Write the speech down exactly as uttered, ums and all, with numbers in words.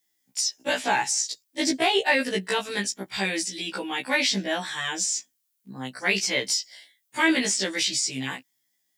But first, the debate over the government's proposed legal migration bill has migrated. Prime Minister Rishi Sunak